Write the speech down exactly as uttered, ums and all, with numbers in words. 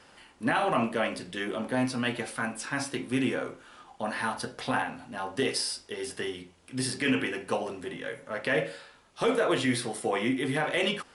Now what I'm going to do, I'm going to make a fantastic video on how to plan. Now this is the this is going to be the golden video, okay? Hope that was useful for you. If you have any